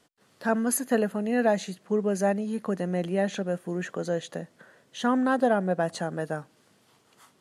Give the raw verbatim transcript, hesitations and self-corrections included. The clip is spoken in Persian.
تماس تلفنی رشیدپور با زنی که کد ملی‌اش را به فروش گذاشته. شام ندارم به بچم بدم.